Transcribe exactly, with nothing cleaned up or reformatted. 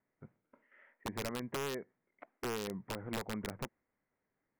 Sinceramente, eh, pues lo contrasto